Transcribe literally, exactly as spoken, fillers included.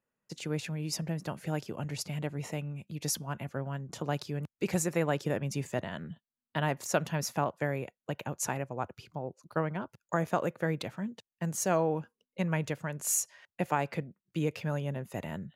situation where you sometimes don't feel like you understand everything. You just want everyone to like you. And because if they like you, that means you fit in. And I've sometimes felt very like outside of a lot of people growing up, or I felt like very different. And so in my difference, if I could be a chameleon and fit in,